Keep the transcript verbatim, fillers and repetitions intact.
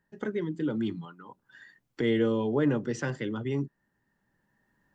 es prácticamente lo mismo, ¿no? Pero bueno, pues Ángel, más bien